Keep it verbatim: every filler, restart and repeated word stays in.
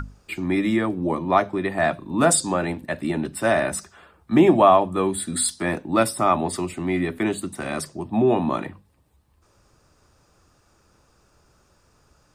social media were likely to have less money at the end of the task. Meanwhile, those who spent less time on social media finished the task with more money.